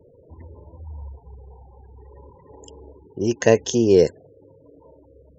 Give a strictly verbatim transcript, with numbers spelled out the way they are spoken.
И какие?